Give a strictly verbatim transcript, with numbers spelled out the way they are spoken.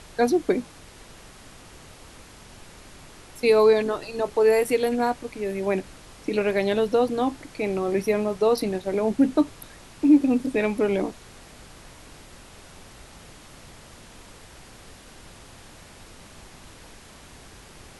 Eso fue. Sí, obvio, no, y no podía decirles nada porque yo dije, bueno, si lo regaño a los dos, no, porque no lo hicieron los dos, sino solo uno. Entonces era un problema.